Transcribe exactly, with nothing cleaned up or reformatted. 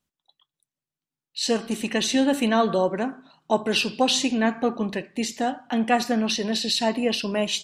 Certificació de final d'obra o pressupost signat pel contractista en cas de no ser necessari assumeix